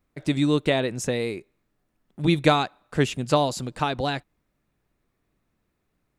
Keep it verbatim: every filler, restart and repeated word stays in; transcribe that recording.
If you look at it and say, we've got Christian Gonzalez and Mekhi Black